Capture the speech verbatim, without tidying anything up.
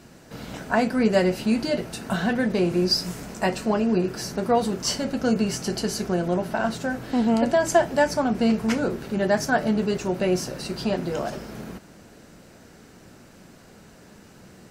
I agree that if you did one hundred babies at twenty weeks, the girls would typically be statistically a little faster, mm-hmm. but that's a, that's on a big group. You know, that's not individual basis. You can't do it.